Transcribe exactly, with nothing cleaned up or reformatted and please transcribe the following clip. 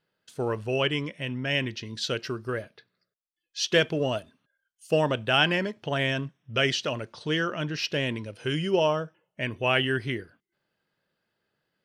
for avoiding and managing such regret. Step one. Form a dynamic plan based on a clear understanding of who you are and why you're here.